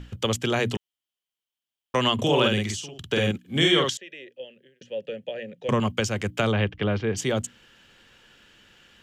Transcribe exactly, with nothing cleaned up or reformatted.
tämmöisesti lähitulokoronaan kuolleenkin suhteen. New York City on Yhdysvaltojen pahin koronapesäke tällä hetkellä ja se sijaitsee